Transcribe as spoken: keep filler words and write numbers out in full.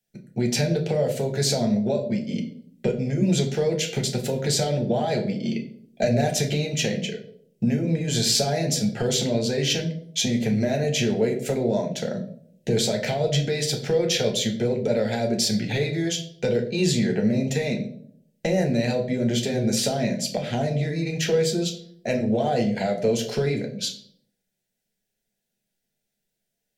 We tend to put our focus on what we eat, but Noom's approach puts the focus on why we eat, and that's a game changer. Noom uses science and personalization so you can manage your weight for the long term. Their psychology-based approach helps you build better habits and behaviors that are easier to maintain. And they help you understand the science behind your eating choices and why you have those cravings.